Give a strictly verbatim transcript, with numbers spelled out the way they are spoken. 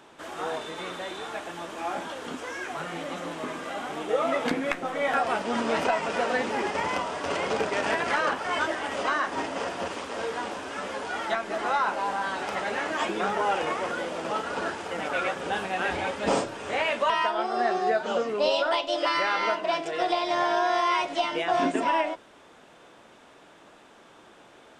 Yang kedua, eh, bang.